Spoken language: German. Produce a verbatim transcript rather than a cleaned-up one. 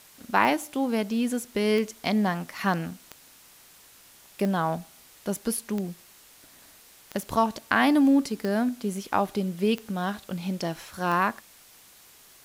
weißt du, wer dieses Bild ändern kann? Genau, das bist du. Es braucht eine Mutige, die sich auf den Weg macht und hinterfragt,